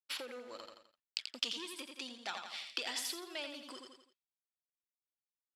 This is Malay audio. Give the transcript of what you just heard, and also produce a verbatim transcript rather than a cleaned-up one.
follower. Okay, here's the thing tau. There are so many good